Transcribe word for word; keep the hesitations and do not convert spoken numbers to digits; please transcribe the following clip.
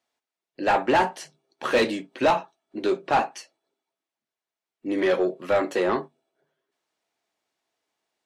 La blatte près du plat de pâtes. Numéro vingt et un.